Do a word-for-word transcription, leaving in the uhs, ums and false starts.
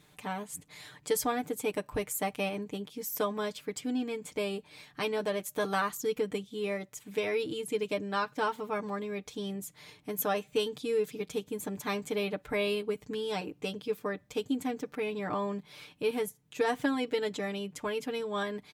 podcast. Just wanted to take a quick second and thank you so much for tuning in today. I know that it's the last week of the year. It's very easy to get knocked off of our morning routines. And so I thank you if you're taking some time today to pray with me. I thank you for taking time to pray on your own. It has definitely been a journey. twenty twenty-one